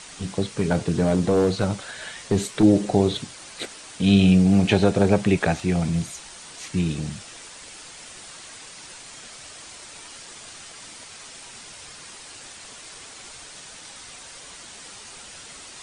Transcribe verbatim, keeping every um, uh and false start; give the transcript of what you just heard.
pegantes de baldosa, estucos y muchas otras aplicaciones. Sí.